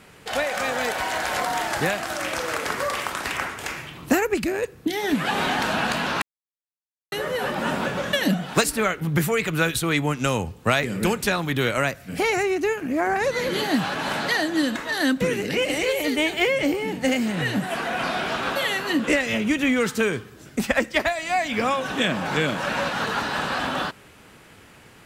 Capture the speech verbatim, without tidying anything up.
Wait, wait, wait. Yeah. That'll be good. Yeah. yeah. Let's do it before he comes out so he won't know, right? Yeah, right? Don't tell him we do it, all right? Yeah. Hey, how you doing? You all right? Yeah. Yeah, yeah, yeah, pretty yeah, yeah, you do yours too. yeah, yeah, there you go. Yeah, yeah.